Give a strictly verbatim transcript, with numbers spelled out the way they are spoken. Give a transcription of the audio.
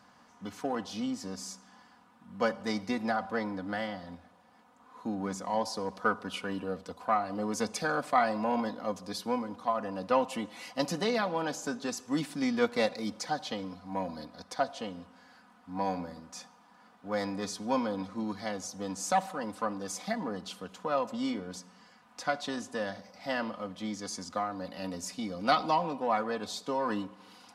before Jesus, but they did not bring the man who was also a perpetrator of the crime. It was a terrifying moment of this woman caught in adultery. And today I want us to just briefly look at a touching moment, a touching moment when this woman who has been suffering from this hemorrhage for twelve years touches the hem of Jesus' garment and is healed. Not long ago, I read a story